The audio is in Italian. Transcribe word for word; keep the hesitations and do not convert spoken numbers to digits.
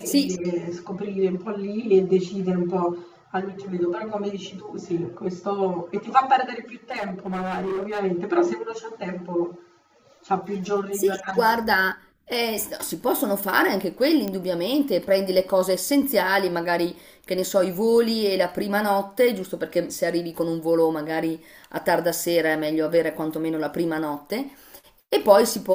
sì. Deve scoprire un po' lì e decidere un po' all'ultimo, però come dici tu, sì, questo e ti fa perdere più tempo magari, ovviamente, però se uno c'ha tempo, c'ha più giorni sì, di vacanza. Guarda, eh, no, si possono fare anche quelli, indubbiamente, prendi le cose essenziali, magari, che ne so, i voli e la prima notte, giusto perché se arrivi con un volo magari a tarda sera è meglio avere quantomeno la prima notte, e poi si può